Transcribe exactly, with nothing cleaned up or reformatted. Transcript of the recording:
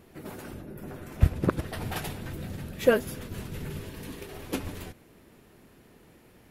Schutz.